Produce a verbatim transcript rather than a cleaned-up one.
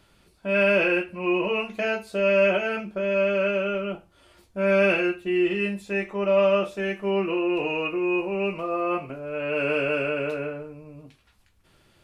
et nunc et semper, et in saecula saeculorum. Amen.